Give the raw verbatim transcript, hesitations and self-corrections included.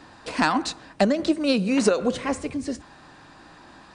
count, and then give me a user which has to consist